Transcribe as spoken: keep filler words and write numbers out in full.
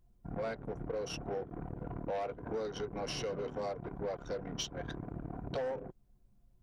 mleko w proszku, o artykułach żywnościowych, o artykułach chemicznych. To